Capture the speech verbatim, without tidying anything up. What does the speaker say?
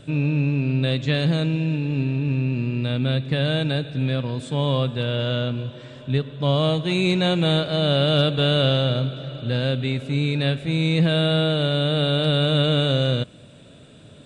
إن جهنم كانت مرصادا للطاغين مآبا لابثين فيها